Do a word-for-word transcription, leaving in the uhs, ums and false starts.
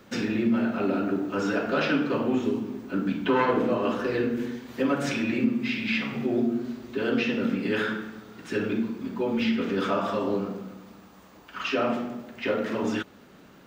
הצלילים הללו, הזעקה של קרוזו על ביתו האהובה רחל, הם הצלילים שישמעו טרם שנביאך אצל מקום משכבך האחרון. עכשיו, כשאת כבר זכרת